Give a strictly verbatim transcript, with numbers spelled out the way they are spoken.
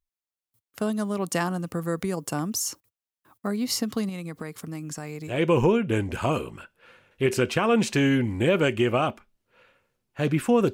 Feeling a little down in the proverbial dumps? Or are you simply needing a break from the anxiety? Neighborhood and home. It's a challenge to never give up. Hey, before the